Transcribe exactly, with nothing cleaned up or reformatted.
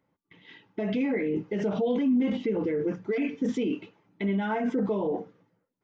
Bagheri is a holding midfielder with great physique and an eye for goal.